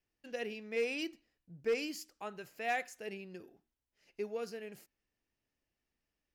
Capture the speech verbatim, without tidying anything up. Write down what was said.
that he made based on the facts that he knew. It was an inf-